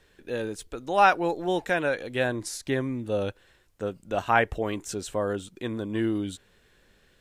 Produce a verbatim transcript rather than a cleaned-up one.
It's a lot. We'll we'll kind of again skim the the the high points as far as in the news.